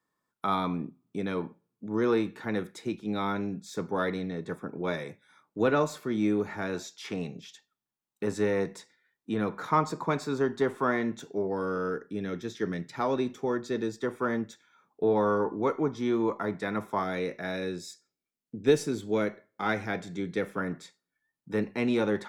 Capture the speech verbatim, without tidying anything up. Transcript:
um, you know, really kind of taking on sobriety in a different way. What else for you has changed? Is it, you know, consequences are different, or, you know, just your mentality towards it is different? Or what would you identify as, this is what I had to do different than any other